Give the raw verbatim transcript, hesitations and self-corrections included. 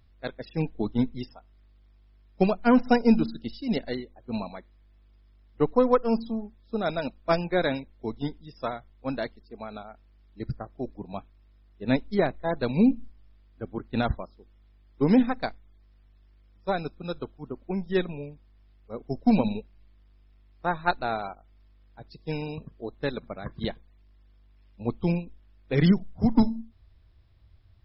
ƙarƙashin kogin Isa, kuma an san inda suke shine ai abin mamaki. Da kai waɗansu suna nan ɓangaren kogin Isa wanda ake ce mana Lifta ko Gurma, kenan iyaka da mu da Burkina Faso. Domin haka, za ni tunar da ku da ƙungiyarmu, hukumarmu, ta haɗa a cikin Hotel Bravia mutum ɗari hudu